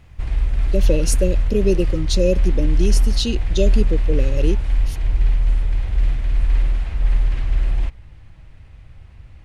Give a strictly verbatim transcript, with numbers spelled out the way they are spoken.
La festa prevede concerti bandistici, giochi popolari,